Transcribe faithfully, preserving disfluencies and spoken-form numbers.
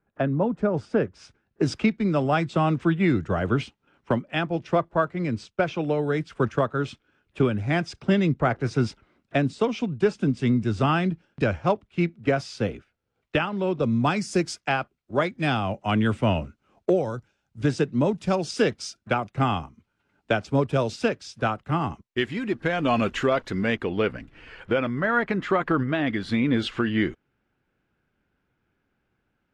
And Motel six is keeping the lights on for you, drivers. From ample truck parking and special low rates for truckers to enhanced cleaning practices and social distancing designed to help keep guests safe. Download the My six app right now on your phone or visit motel six dot com. That's motel six dot com. If you depend on a truck to make a living, then American Trucker Magazine is for you.